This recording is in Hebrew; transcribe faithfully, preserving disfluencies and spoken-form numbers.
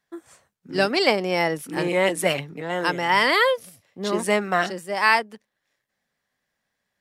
לא מילניאלס. זה, מילניאלס. המילניאלס? שזה מה? שזה עד...